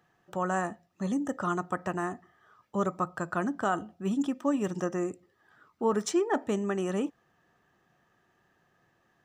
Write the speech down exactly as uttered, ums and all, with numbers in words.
போல மெலிந்து காணப்பட்டன. ஒரு பக்க கணுக்கால் வீங்கி போய் இருந்தது. ஒரு சீன பெண்மணி இறை